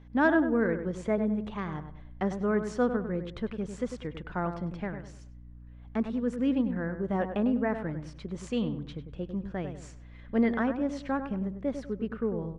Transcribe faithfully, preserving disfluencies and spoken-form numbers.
Not a word was said in the cab as Lord Silverbridge took his sister to Carlton Terrace, and he was leaving her without any reference to the scene which had taken place, when an idea struck him that this would be cruel.